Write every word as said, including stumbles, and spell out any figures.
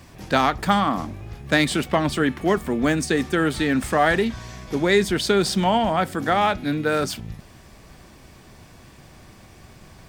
dot com. Thanks for sponsor report for Wednesday, Thursday, and Friday. The waves are so small, I forgot, and uh,